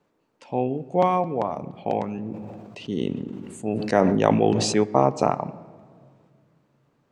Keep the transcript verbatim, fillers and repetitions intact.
土瓜灣漢田附近有無小巴站？